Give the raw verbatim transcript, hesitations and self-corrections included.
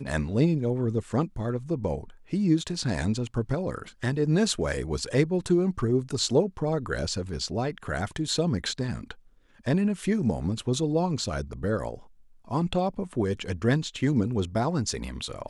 and leaning over the front part of the boat, he used his hands as propellers, and in this way was able to improve the slow progress of his light craft to some extent, and in a few moments was alongside the barrel, on top of which a drenched human was balancing himself.